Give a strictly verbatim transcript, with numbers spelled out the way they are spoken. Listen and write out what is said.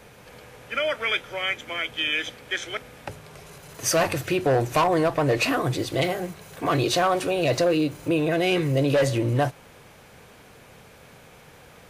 You know what really grinds my gears? This, this lack of people following up on their challenges, man. Come on, you challenge me, I tell you me and your name, and then you guys do nothing.